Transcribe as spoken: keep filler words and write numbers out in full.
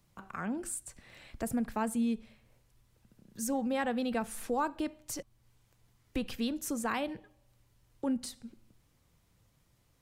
Angst, dass man quasi so mehr oder weniger vorgibt, bequem zu sein und